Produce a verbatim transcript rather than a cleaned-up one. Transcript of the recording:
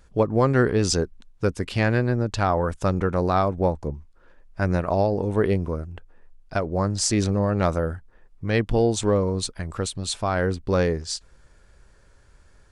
What wonder is it that the cannon in the tower thundered a loud welcome, and that all over England, at one season or another, maypoles rose and Christmas fires blazed?